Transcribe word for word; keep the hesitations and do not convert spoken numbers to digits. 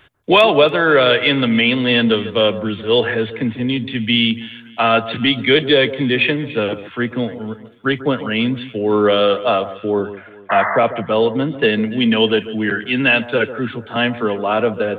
Well, weather uh, in the mainland of uh, Brazil has continued to be uh, to be good uh, conditions, uh, frequent frequent rains for uh, uh, for uh, crop development, and we know that we're in that uh, crucial time for a lot of that